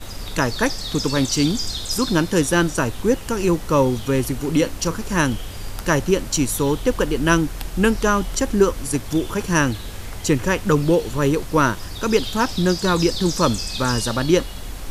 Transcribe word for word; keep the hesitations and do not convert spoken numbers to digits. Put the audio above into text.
cải cách thủ tục hành chính, rút ngắn thời gian giải quyết các yêu cầu về dịch vụ điện cho khách hàng, cải thiện chỉ số tiếp cận điện năng, nâng cao chất lượng dịch vụ khách hàng, triển khai đồng bộ và hiệu quả các biện pháp nâng cao điện thương phẩm và giá bán điện.